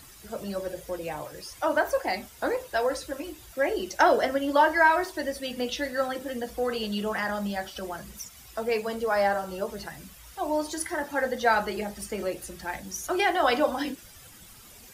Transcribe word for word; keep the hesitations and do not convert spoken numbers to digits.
put me over the forty hours. Oh, that's okay. Okay, that works for me. Great. Oh, and when you log your hours for this week, make sure you're only putting the forty and you don't add on the extra ones. Okay, when do I add on the overtime? Oh, well, it's just kind of part of the job that you have to stay late sometimes. Oh yeah, no, I don't mind.